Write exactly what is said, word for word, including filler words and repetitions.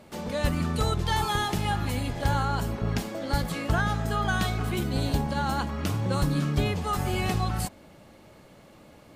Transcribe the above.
Che di tutta la mia vita, la girandola infinita, d'ogni tipo di emozione.